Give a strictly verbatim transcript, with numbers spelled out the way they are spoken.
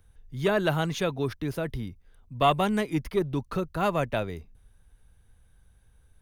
या लहानशा गोष्टीसाठी बाबांना इतके दुःख का वाटावे.